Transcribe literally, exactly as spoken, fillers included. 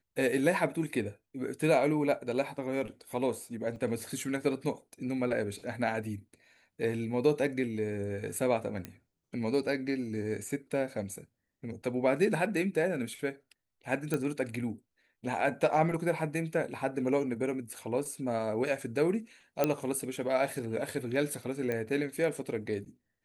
آه، اللائحه بتقول كده. طلع قالوا لا ده اللائحه اتغيرت خلاص، يبقى انت ما تخسرش منك ثلاث نقط. ان هم لا يا باشا احنا قاعدين. الموضوع اتاجل سبعة تمانية. الموضوع اتاجل ستة خمسة. طب وبعدين لحد امتى يعني؟ انا مش فاهم. لحد امتى تقدروا تاجلوه؟ لحد اعملوا كده لحد امتى؟ لحد ما لقوا ان بيراميدز خلاص ما وقع في الدوري. قال لك خلاص يا باشا بقى اخر اخر جلسه خلاص اللي هيتكلم فيها الفتره الجايه دي.